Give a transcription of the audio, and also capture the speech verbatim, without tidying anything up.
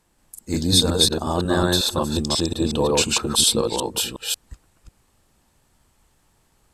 Elisabeth Arnert war Mitglied im Deutschen Künstlerbund.